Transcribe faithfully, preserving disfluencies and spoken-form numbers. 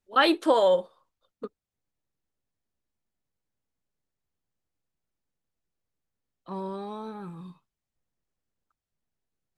와이퍼. 어,